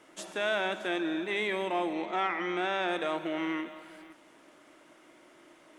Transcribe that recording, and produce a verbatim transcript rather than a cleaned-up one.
أشتاتا ليروا أعمالهم